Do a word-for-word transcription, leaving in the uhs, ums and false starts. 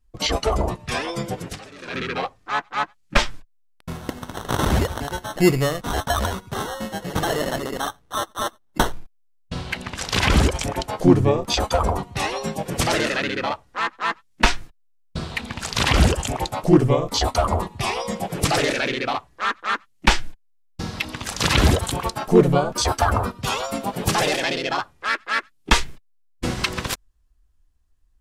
Kurwa. Kurwa. Kurwa. Kurwa.